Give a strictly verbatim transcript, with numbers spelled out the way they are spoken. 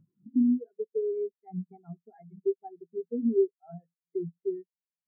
be witness and can also identify the people who are dangerous